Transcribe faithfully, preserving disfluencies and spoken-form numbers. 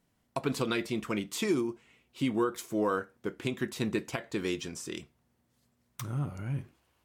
Up until nineteen twenty-two, he worked for the Pinkerton Detective Agency. Oh, right.